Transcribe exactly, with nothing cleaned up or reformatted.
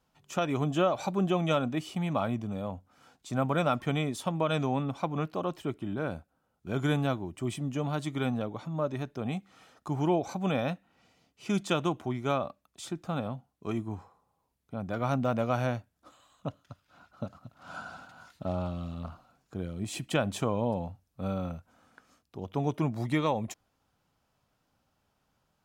차디 혼자 화분 정리하는데 힘이 많이 드네요. 지난번에 남편이 선반에 놓은 화분을 떨어뜨렸길래 왜 그랬냐고 조심 좀 하지 그랬냐고 한마디 했더니 그 후로 화분에 히읗자도 보기가 싫다네요. 어이구 그냥 내가 한다 내가 해. 아 그래요. 쉽지 않죠. 예. 또 어떤 것들은 무게가 엄청